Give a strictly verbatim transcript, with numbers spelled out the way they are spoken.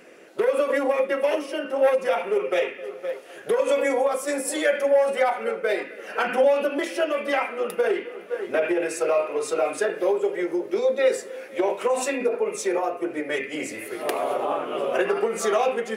Those of you who have devotion towards the Ahlul Bayt, those of you who are sincere towards the Ahlul Bayt and towards the mission of the Ahlul Bayt, Nabi alayhi salatu wasalam said, those of you who do this, your crossing the Pul Sirat will be made easy for you. And in the Pul Sirat, which is